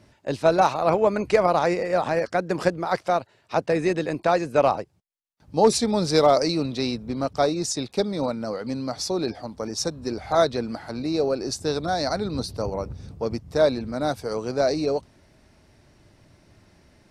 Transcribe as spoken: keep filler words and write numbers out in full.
الفلاح هو من كيف راح يقدم خدمة أكثر حتى يزيد الإنتاج الزراعي. موسم زراعي جيد بمقاييس الكم والنوع من محصول الحنطة لسد الحاجة المحلية والاستغناء عن المستورد، وبالتالي المنافع غذائية